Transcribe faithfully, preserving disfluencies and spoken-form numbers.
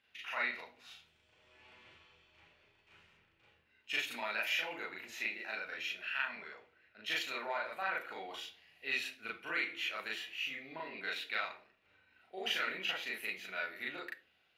cradles. Just to my left shoulder we can see the elevation handwheel, and just to the right of that of course is the breech of this humongous gun. Also an interesting thing to note, if you look